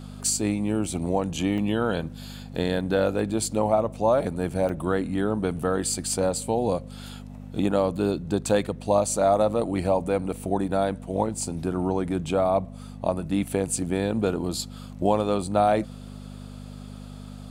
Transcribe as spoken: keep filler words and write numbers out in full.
seniors and one junior, and and uh, they just know how to play, and they've had a great year and been very successful. Uh, you know, to, to take a plus out of it, we held them to forty-nine points and did a really good job on the defensive end, but it was one of those nights